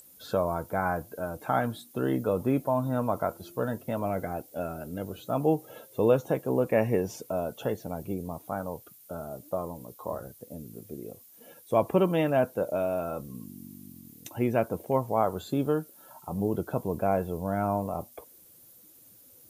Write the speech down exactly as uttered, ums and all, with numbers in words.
So I got uh, times three, go deep on him. I got the sprinter cam, and I got uh, never stumble. So let's take a look at his uh, traits, and I'll give you my final uh, thought on the card at the end of the video. So I put him in at the, um, he's at the fourth wide receiver. I moved a couple of guys around. I